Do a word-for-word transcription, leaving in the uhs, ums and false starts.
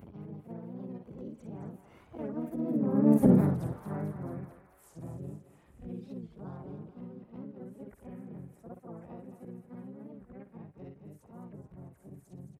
and filling in the details. It was an enormous amount of hard work, study, patient plotting, and endless experiments before Edison finally perfected his quantum practice.